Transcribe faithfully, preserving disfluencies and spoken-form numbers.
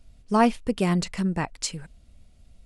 Life began to come back to her.